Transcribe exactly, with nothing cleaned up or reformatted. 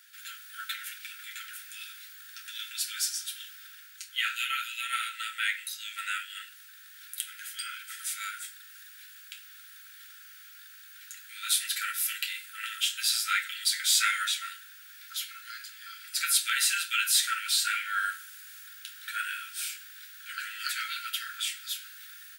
Yeah, a lot of, a lot of nutmeg and clove in that one. Number five. Number five. Ooh, this one's kind of funky. I don't know. This is like almost like a sour smell. This one reminds me of. It's got spices, but it's kind of a sour kind of aroma to it. A tartness from this one.